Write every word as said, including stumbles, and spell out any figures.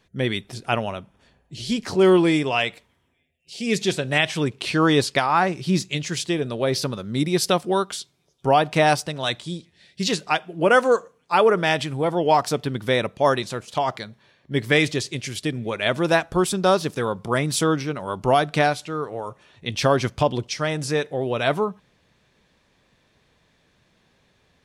maybe I don't want to. He clearly like he is just a naturally curious guy. He's interested in the way some of the media stuff works, broadcasting. Like he he's just I, whatever I would imagine. Whoever walks up to McVay at a party and starts talking, McVay's just interested in whatever that person does. If they're a brain surgeon or a broadcaster or in charge of public transit or whatever.